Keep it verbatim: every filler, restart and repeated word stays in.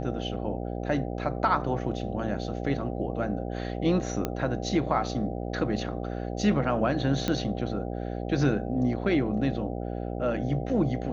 的时候，他他大多数情况下是非常果断的，因此他的计划性特别强，基本上完成事情就是就是你会有那种呃一步一步